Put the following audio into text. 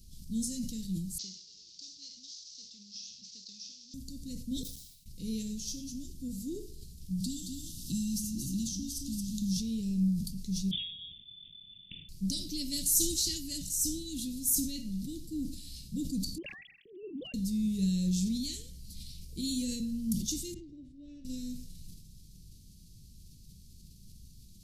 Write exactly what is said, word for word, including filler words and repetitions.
onze heures quarante. C'est complètement, c'est, une, c'est un changement complètement. Et euh, changement pour vous de euh, les choses que, que j'ai... Euh, que j'ai... Donc les Verseaux, chers Verseaux, je vous souhaite beaucoup, beaucoup de courage du euh, juillet. Et euh, je vais vous revoir... Euh,